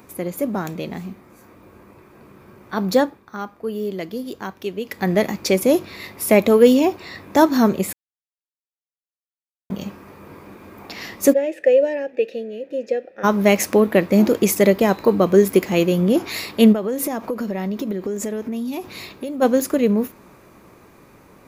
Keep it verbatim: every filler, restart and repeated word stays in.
इस तरह से बांध देना है। अब जब आपको ये लगे कि आपकी विग अंदर अच्छे से सेट हो गई है, तब हम इस सो गाइस कई बार आप देखेंगे कि जब आप वैक्स पोर करते हैं तो इस तरह के आपको बबल्स दिखाई देंगे। इन बबल्स से आपको घबराने की बिल्कुल ज़रूरत नहीं है। इन बबल्स को रिमूव